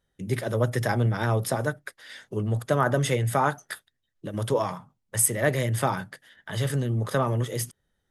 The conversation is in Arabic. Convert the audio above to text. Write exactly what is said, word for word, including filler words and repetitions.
يديك ادوات تتعامل معاها وتساعدك. والمجتمع ده مش هينفعك لما تقع، بس العلاج هينفعك. انا شايف ان المجتمع ملوش اي